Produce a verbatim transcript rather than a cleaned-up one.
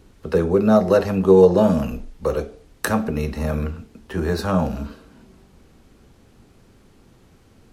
But they would not let him go alone, but accompanied him to his home.